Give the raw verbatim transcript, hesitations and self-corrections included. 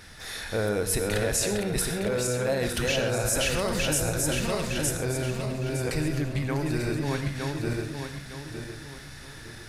Euh, cette création, euh, cette euh, festival, elle touche à sa chauffe, à sa chauffe. Quel est le bilan de